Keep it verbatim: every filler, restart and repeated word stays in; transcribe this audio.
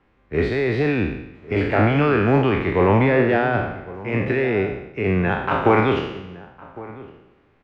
Ese es el, el camino del mundo, y que Colombia ya entre en acuerdos